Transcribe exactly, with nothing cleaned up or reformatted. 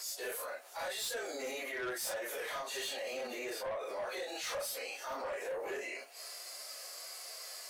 It's different. I just know many of you are excited for the competition A M D has brought to the market, and trust me, I'm right there with you.